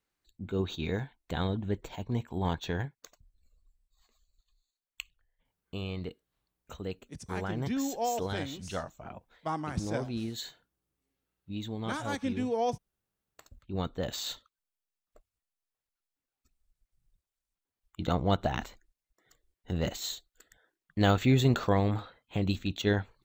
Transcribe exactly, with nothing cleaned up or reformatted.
go here, download the Technic Launcher, and click it's, Linux slash jar file. By myself. Ignore these. These will not now help I can you. Do all you want this. You don't want that. This. Now, if you're using Chrome, handy feature,